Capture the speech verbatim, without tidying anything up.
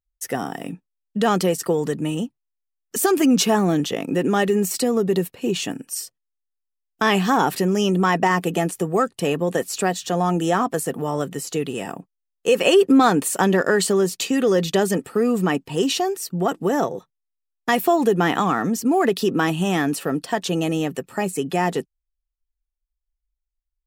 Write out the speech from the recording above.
Skye, Dante scolded me. Something challenging that might instill a bit of patience. I huffed and leaned my back against the work table that stretched along the opposite wall of the studio. If eight months under Ursula's tutelage doesn't prove my patience, what will? I folded my arms, more to keep my hands from touching any of the pricey gadgets